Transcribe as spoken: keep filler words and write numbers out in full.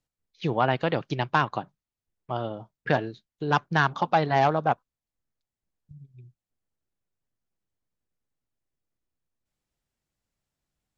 หิวอะไรก็เดี๋ยวกินน้ำเปล่าก่อนเออเผื่อรับน้ำเข้าไปแล้วแล้วแบบ